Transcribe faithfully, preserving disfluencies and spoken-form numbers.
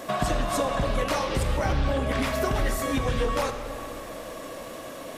To the top of your lungs, grab all your peeps. Don't wanna see you on your work.